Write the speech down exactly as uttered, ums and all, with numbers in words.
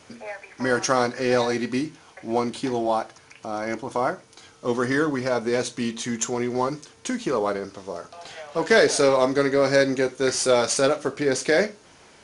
Maritron A L eighty B one kilowatt uh, amplifier. Over here we have the S B two twenty-one two kilowatt amplifier. Okay, so I'm going to go ahead and get this uh, set up for P S K.